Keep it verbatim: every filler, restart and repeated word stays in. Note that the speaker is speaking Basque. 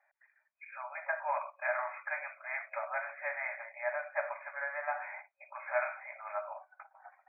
Zuetako errauskailu proiektua berriz ere geldiaraztea posible dela ikusaraziko du.